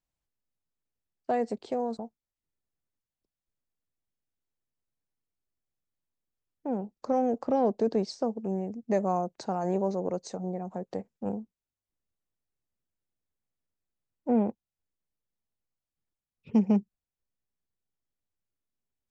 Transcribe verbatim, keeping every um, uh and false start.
사이즈 키워서. 응, 그런, 그런 옷들도 있어. 언니, 내가 잘 안 입어서 그렇지, 언니랑 갈 때. 응, 응.